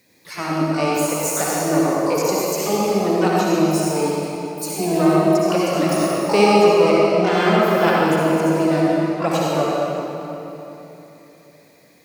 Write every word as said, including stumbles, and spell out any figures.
can a successful novel. It's just taken the luxuriously too long to get on it. It feels a bit now for that reason. It has been a rushing book.